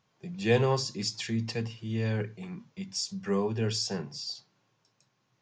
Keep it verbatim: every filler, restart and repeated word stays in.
The genus is treated here in its broader sense.